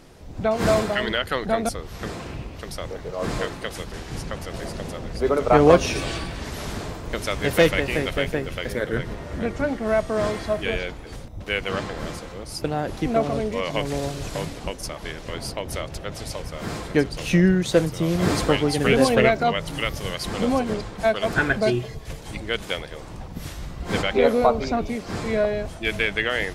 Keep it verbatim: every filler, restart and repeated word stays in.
Down, down, down. Coming now, come, down, come, down. Come, come south. Okay, come, come south, come south, come south. We're going to wrap watch. Come south, they're faking, they're faking, they're faking. They're trying to wrap around south. Yeah, yeah. They're, they're wrapping around south. But uh, keep no, on. Well, hold, hold, hold south here, boys. Hold south. Defensive, hold south. Yo, Q seventeen is probably going to be this. Spread out to the west, spread out to the west, spread out to the west. Spread out to the west. You can go down the hill. They're back yeah, southeast. Yeah, yeah. Yeah, they're, they're going.